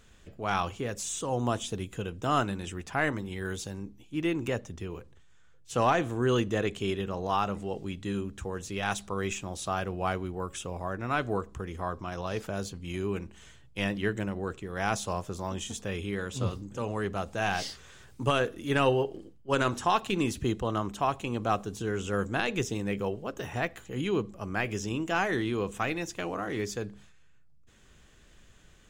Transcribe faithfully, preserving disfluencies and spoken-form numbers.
Wow, he had so much that he could have done in his retirement years, and he didn't get to do it. So I've really dedicated a lot of what we do towards the aspirational side of why we work so hard. And I've worked pretty hard my life, as have you, and, and you're going to work your ass off as long as you stay here, so don't worry about that. But, you know, when I'm talking to these people and I'm talking about the Deserve magazine, they go, what the heck? Are you a, a magazine guy? Are you a finance guy? What are you? I said,